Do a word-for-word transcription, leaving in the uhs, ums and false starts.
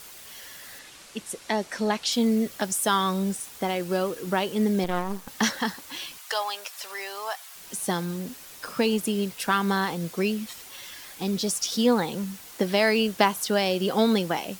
It's a collection of songs that I wrote right in the middle, going through some crazy trauma and grief and just healing the very best way, the only way